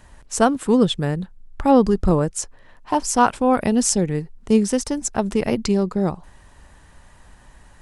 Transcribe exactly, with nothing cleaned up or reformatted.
Some foolish men, probably poets, have sought for and asserted the existence of the ideal girl.